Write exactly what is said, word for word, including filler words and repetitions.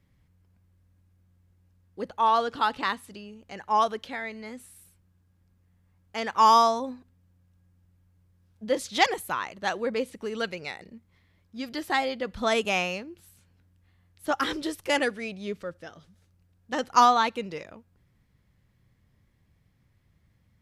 with all the caucasity and all the caringness and all this genocide that we're basically living in. You've decided to play games, so I'm just going to read you for filth. That's all I can do.